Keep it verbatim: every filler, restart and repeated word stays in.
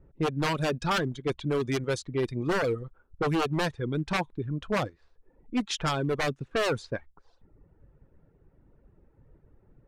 He had not had time to get to know the investigating lawyer, though he had met him and talked to him twice, each time about the fair sex.